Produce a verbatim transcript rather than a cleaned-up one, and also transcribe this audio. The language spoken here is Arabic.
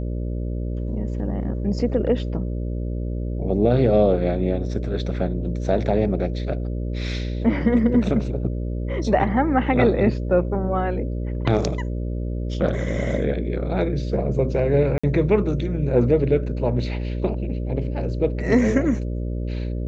يا سلام، نسيت القشطة. والله اه يعني انا نسيت القشطه فعلا، انت سالت عليها ما جاتش، لا. ده أهم حاجة القشطة صومالي. اه ف- يعني معلش ما حصلش حاجه، يمكن برضه دي من الاسباب اللي هي بتطلع مش حلوه. يعني في اسباب كتير قوي.